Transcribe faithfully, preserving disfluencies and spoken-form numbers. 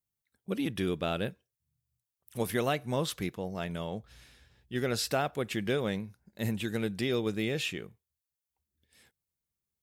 What do you do about it? Well, if you're like most people I know, you're going to stop what you're doing and you're going to deal with the issue.